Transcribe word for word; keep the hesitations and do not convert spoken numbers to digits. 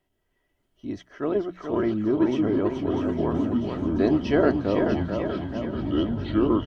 He is currently recording new material for Then Jericho. Then Jericho.